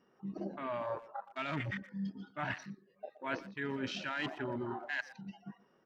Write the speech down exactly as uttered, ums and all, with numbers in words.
Uh, but I was too shy to ask.